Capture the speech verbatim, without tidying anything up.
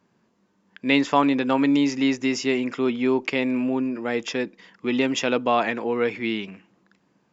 names found in the nominees' list this year include Eu Keng Mun Richard William Shellabear and Ore Huiying